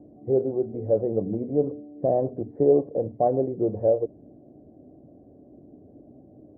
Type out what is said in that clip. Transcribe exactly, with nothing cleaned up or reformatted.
Here we would be having a medium tank to tilt, and finally we would have a